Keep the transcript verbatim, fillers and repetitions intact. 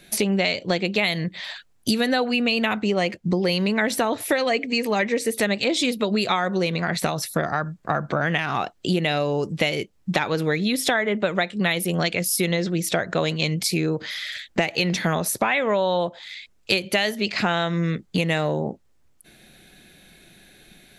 that, like, again, even though we may not be like blaming ourselves for like these larger systemic issues, but we are blaming ourselves for our, our burnout, you know, that that was where you started, but recognizing like as soon as we start going into that internal spiral, it does become, you know,